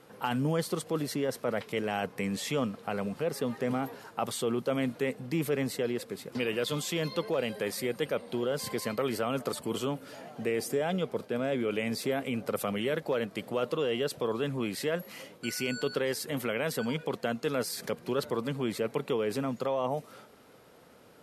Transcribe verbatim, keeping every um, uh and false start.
a nuestros policías para que la atención a la mujer sea un tema absolutamente diferencial y especial. Mire, ya son ciento cuarenta y siete capturas que se han realizado en el transcurso de este año por tema de violencia intrafamiliar, cuarenta y cuatro de ellas por orden judicial y ciento tres en flagrancia. Muy importante las capturas por orden judicial porque obedecen a un trabajo